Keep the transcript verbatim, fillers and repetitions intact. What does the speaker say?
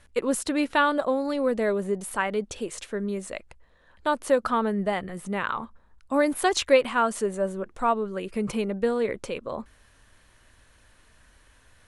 It was to be found only where there was a decided taste for music, not so common then as now, or in such great houses as would probably contain a billiard table.